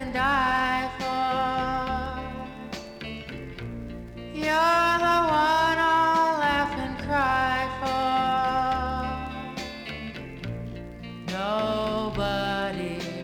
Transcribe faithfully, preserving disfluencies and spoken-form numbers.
and die for. You're the one I'll laugh and cry for. Nobody